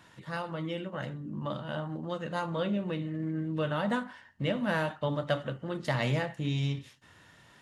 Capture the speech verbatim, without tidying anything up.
Thể thao mà như lúc nãy mở một môn thể thao mới như mình vừa nói đó, nếu mà cậu mà tập được môn chạy á, thì